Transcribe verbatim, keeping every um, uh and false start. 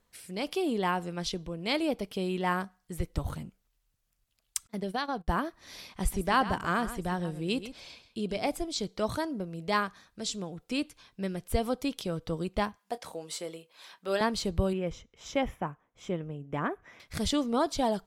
לפני קהילה, ומה שבונה לי את הקהילה זה תוכן. הדבר הבא, הסיבה הבאה, הסיבה הרביעית, היא בעצם שתוכן במידה משמעותית ממצב אותי כאוטוריטה בתחום שלי. בעולם שבו יש שפע של מידע, חשוב מאוד שעל